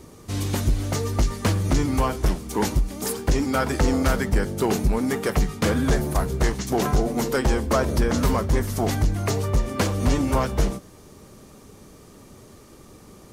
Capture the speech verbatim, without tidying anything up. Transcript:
Nínú àdúgbò, iná di iná di ghetto, mo ní kẹfì bẹ́lẹ̀ fàgbépo, ohun tẹ́yẹ bàjẹ́ ló máa gbé fò. Nínú àdúgbò.